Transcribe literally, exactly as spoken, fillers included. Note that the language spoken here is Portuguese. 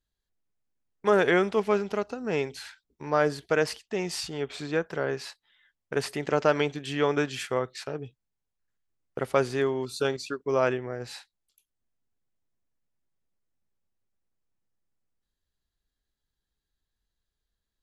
Mano, eu não tô fazendo tratamento, mas parece que tem sim, eu preciso ir atrás. Parece que tem tratamento de onda de choque, sabe? Pra fazer o sangue circular ali mais.